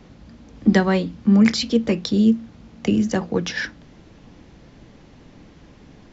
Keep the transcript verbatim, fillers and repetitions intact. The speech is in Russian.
давай мультики какие ты захочешь